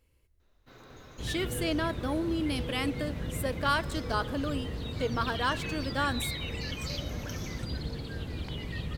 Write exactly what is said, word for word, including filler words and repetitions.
शिवसेना द'ऊं म्हीनें परैंत्त सरकार च दाखल होई ते महाराश्ट्र विधान स